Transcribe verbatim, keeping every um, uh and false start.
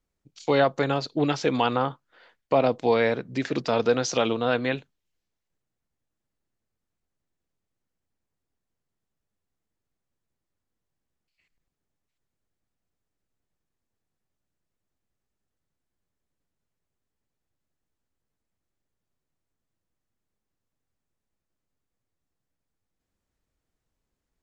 Fue apenas una semana para poder disfrutar de nuestra luna de miel.